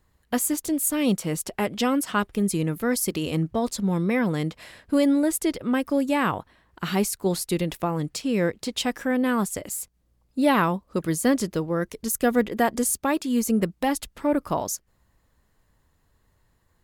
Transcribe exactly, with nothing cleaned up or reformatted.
assistant scientist at Johns Hopkins University in Baltimore, Maryland, who enlisted Michael Yao, a high school student volunteer, to check her analysis. Yao, who presented the work, discovered that despite using the best protocols,